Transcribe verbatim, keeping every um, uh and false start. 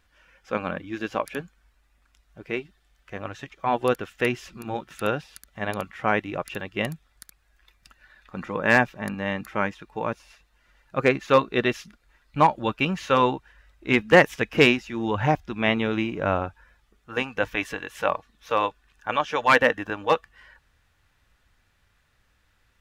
So I'm going to use this option. Okay, okay, I'm going to switch over to face mode first, and I'm going to try the option again. Control F, and then tries to quartz. Okay, so it is not working. So if that's the case, you will have to manually uh, link the facet itself. So I'm not sure why that didn't work.